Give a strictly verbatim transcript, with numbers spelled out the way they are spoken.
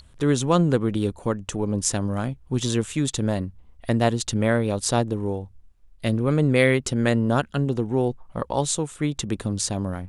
There is one liberty accorded to women samurai, which is refused to men, and that is to marry outside the rule. And women married to men not under the rule are also free to become samurai.